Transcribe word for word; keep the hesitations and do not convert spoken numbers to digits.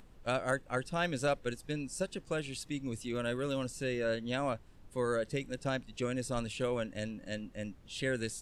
Uh, our, our time is up, but it's been such a pleasure speaking with you, and I really want to say uh, Nyawa for uh, taking the time to join us on the show and, and, and, and share this